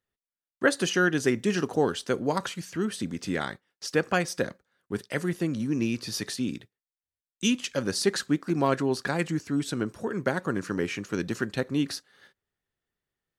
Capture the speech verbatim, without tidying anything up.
Rest Assured is a digital course that walks you through C B T I, step by step, with everything you need to succeed. Each of the six weekly modules guides you through some important background information for the different techniques,